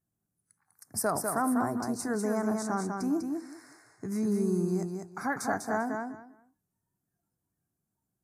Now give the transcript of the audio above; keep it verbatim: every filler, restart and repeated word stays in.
So, so from, from my teacher, Leanna Shanti, the heart chakra